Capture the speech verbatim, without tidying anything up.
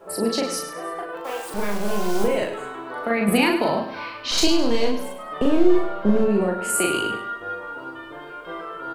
which expresses the place where we live. For example, she lives in New York City.